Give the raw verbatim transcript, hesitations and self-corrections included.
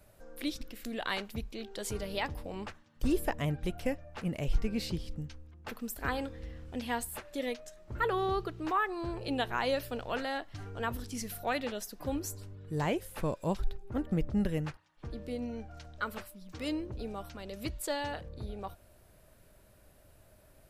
Pflichtgefühl entwickelt, dass ich daherkomme. Tiefe Einblicke in echte Geschichten. Du kommst rein und hörst direkt Hallo, guten Morgen in der Reihe von alle und einfach diese Freude, dass du kommst. Live vor Ort und mittendrin. Ich bin einfach wie ich bin, ich mache meine Witze, ich mache